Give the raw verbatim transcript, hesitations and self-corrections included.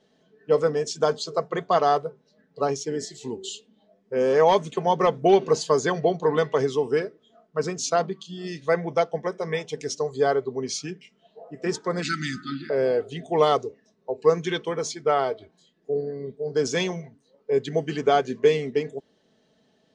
e, obviamente, a cidade precisa estar preparada para receber esse fluxo. É, é óbvio que é uma obra boa para se fazer, é um bom problema para resolver, mas a gente sabe que vai mudar completamente a questão viária do município e ter esse planejamento é, vinculado ao plano diretor da cidade, com, com um desenho é, de mobilidade bem, bem